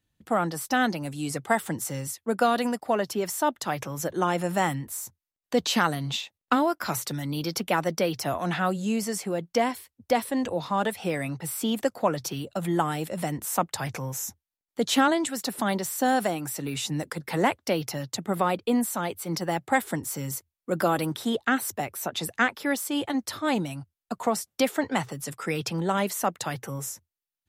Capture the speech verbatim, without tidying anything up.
poor understanding of user preferences regarding the quality of subtitles at live events. The challenge. Our customer needed to gather data on how users who are deaf, deafened or hard of hearing perceive the quality of live event subtitles. The challenge was to find a surveying solution that could collect data to provide insights into their preferences regarding key aspects such as accuracy and timing across different methods of creating live subtitles.